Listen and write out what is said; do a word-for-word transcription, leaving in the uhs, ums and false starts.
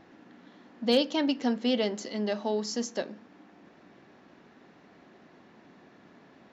They can be confident in the whole system.